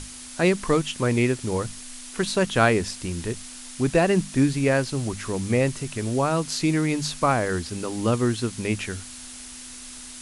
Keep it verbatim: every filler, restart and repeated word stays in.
I approached my native north, for such I esteemed it, with that enthusiasm which romantic and wild scenery inspires in the lovers of nature.